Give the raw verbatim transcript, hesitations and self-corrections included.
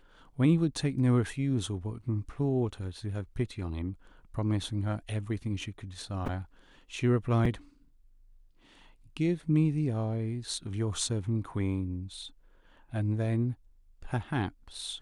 When he would take no refusal, but implored her to have pity on him, promising her everything she could desire, she replied, "Give me the eyes of your seven queens, and then, perhaps,